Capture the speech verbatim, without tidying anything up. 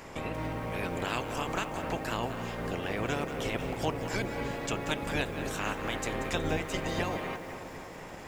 เรื่องราวความรักของพวกเขาก็เลยเริ่มเข้มข้นขึ้นจนเพื่อนๆคาดไม่ถึงกันเลยทีเดียว